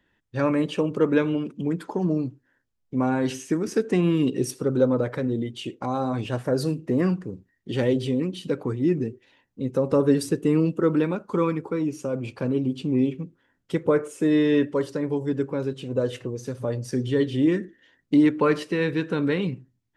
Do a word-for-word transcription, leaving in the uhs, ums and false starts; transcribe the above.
Realmente é um problema muito comum. Mas se você tem esse problema da canelite ah, já faz um tempo, já é diante da corrida, então talvez você tenha um problema crônico aí, sabe, de canelite mesmo, que pode ser, pode estar envolvido com as atividades que você faz no seu dia a dia e pode ter a ver também.